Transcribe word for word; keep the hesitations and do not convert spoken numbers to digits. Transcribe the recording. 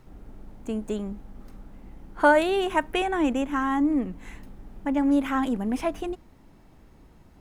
จริงๆเฮ้ยแฮปปี้หน่อยดิทันมันยังมีทางอีกมันไม่ใช่ที่นี่